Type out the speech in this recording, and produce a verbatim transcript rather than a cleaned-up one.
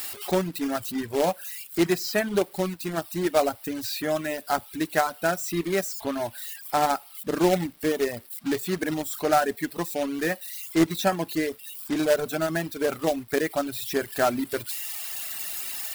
continuativo, ed essendo continuativa la tensione applicata si riescono a rompere le fibre muscolari più profonde, e diciamo che il ragionamento del rompere, quando si cerca l'ipertrofia